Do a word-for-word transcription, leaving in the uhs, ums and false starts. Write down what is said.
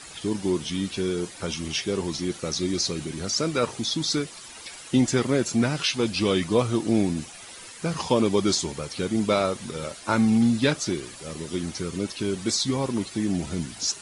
دکتر گرجی که پژوهشگر حوزه فضایی سایبری هستن در خصوص اینترنت، نقش و جایگاه اون در خانواده صحبت کردیم و امنیت در واقع اینترنت که بسیار نکته مهمی است.